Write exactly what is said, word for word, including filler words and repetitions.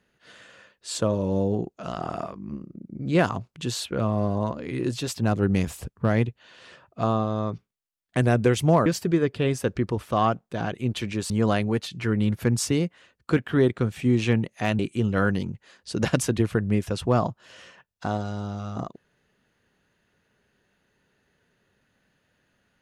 So, um, yeah, just uh, it's just another myth, right? Uh, and that there's more. It used to be the case that people thought that introducing new language during infancy could create confusion and in learning. So that's a different myth as well. Uh,